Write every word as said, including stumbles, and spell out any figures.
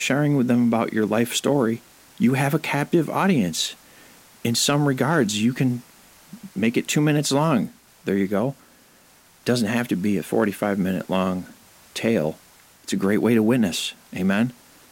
sharing with them about your life story, you have a captive audience. In some regards, you can make it two minutes long. There you go. Doesn't have to be a forty-five minute long tale. It's a great way to witness. Amen.